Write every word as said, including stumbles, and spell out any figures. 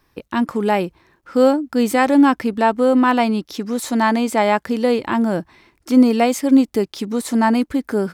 आंखौलाय, हो गैजारोङाखैब्लाबो मालायनि खिबु सुनानै जायाखैलै आङो दिनैलाय सोरनिथो खिबु सुनानै फैखो